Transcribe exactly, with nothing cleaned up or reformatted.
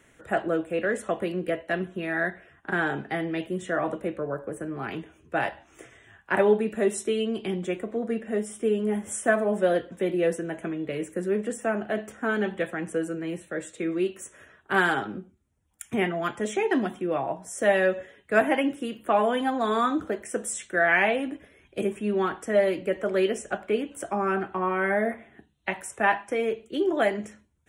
pet locators, helping get them here um, and making sure all the paperwork was in line. But I will be posting and Jacob will be posting several vi videos in the coming days because we've just found a ton of differences in these first two weeks um, and want to share them with you all. So go ahead and keep following along. Click subscribe if you want to get the latest updates on our expat to England.